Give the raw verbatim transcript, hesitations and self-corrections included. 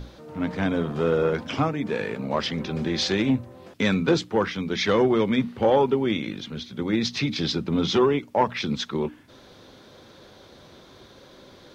on a kind of uh, cloudy day in Washington, D C In this portion of the show, we'll meet Paul DeWeese. Mister DeWeese teaches at the Missouri Auction School.